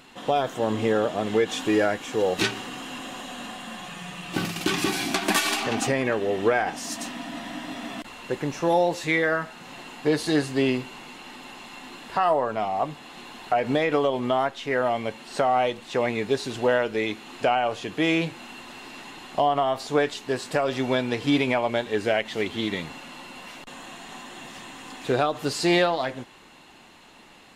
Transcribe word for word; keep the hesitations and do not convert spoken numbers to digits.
platform here on which the actual container will rest. The controls here, this is the power knob. I've made a little notch here on the side showing you this is where the dial should be. On off switch, this tells you when the heating element is actually heating. To help the seal, I can